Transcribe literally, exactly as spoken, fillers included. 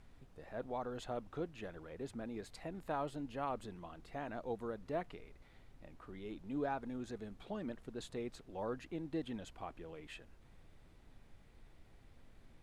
The Headwaters Hub could generate as many as ten thousand jobs in Montana over a decade and create new avenues of employment for the state's large indigenous population.